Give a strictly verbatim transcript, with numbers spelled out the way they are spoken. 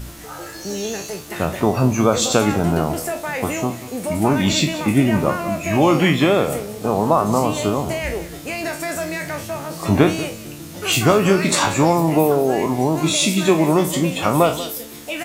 자, 또 한 주가 시작이 됐네요. 벌써 유월 이십일일입니다. 유월도 이제 얼마 안 남았어요. 근데 비가 이렇게 자주 오는 거를 보면 시기적으로는 지금 장마